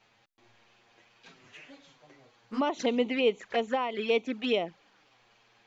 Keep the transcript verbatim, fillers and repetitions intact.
Маша, медведь, сказали, я тебе.